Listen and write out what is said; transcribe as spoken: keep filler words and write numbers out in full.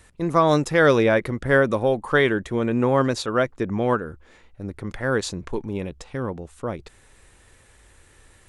Involuntarily, I compared the whole crater to an enormous erected mortar, and the comparison put me in a terrible fright.